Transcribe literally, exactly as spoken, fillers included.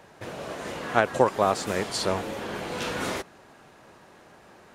I had pork last night, so.